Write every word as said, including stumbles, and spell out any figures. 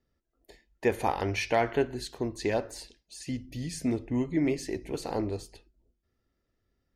Der Veranstalter des Konzerts sieht dies naturgemäß etwas anders.